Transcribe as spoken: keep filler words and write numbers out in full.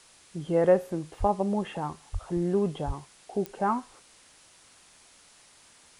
Gar-asent Faḍmuca, Xelluǧa, Kukka.